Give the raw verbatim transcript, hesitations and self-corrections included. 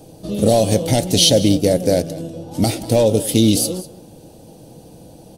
راه پرت شبی گردد مهتاب خیز.